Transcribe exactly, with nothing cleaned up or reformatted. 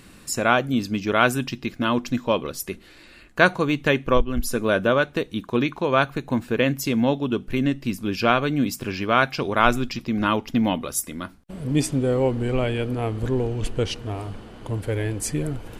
saradnji između različitih naučnih oblasti. Kako vi taj problem sagledavate i koliko ovakve konferencije mogu doprineti izbližavanju istraživača u različitim naučnim oblastima? Mislim da je ovo bila jedna vrlo uspešna konferencija